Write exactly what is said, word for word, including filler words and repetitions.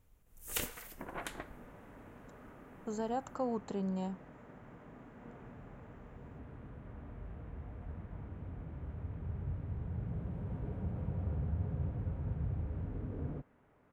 зарядка утренняя